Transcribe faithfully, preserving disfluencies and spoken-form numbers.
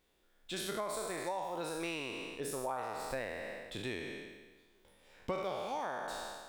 Just because something's lawful doesn't mean it's the wisest thing to do. But the heart